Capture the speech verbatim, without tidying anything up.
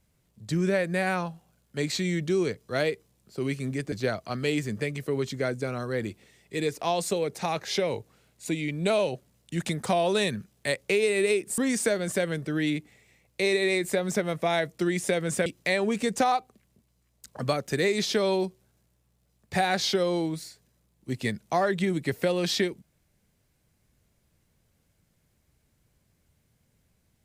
do that now. Make sure you do it, right? So we can get the job. Amazing. Thank you for what you guys done already. It is also a talk show. So you know you can call in at eight eight eight, three seven seven three, eight eight eight, seven seven five, three seven seven. And we can talk about today's show, past shows. We can argue. We can fellowship.